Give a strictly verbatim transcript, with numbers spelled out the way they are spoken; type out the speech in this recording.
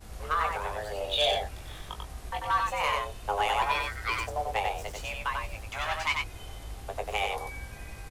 Hi, Robert and Jim. I'm Roxanne, the Layla Man High School base, achieved by Dual Attack with the cable.